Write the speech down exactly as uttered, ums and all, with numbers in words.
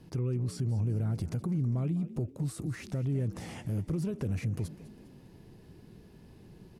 trolejbusy mohly vrátit. Takový malý pokus už tady je. Prozraďte našim